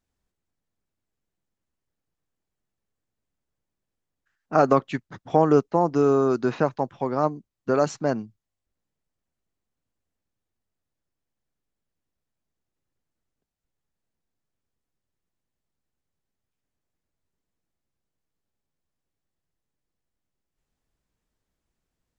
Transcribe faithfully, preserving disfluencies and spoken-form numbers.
Ah, donc tu prends le temps de, de faire ton programme de la semaine.